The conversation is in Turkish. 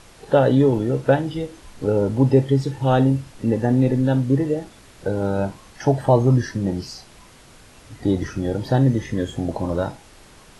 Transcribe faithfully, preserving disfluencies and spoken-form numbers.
daha iyi oluyor. Bence e, bu depresif halin nedenlerinden biri de e, çok fazla düşünmemiz diye düşünüyorum. Sen ne düşünüyorsun bu konuda?